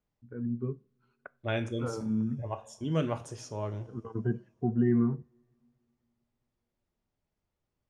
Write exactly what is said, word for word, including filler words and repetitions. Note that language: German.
der Liebe. Nein, sonst Ähm, macht's niemand macht sich Sorgen. Oder irgendwelche Probleme.